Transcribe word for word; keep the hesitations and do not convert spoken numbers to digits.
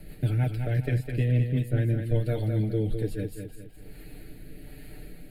Er hat weitestgehend mit seinen Forderungen durchgesetzt.